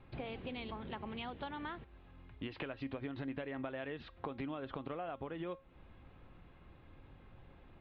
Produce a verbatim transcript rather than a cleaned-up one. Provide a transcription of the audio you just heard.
que tiene la comunidad autónoma. Y es que la situación sanitaria en Baleares continúa descontrolada, por ello